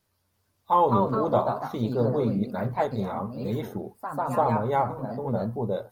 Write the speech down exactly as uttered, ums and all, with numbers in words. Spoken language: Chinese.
奥努乌岛是一个位于南太平洋美属萨摩亚东南部的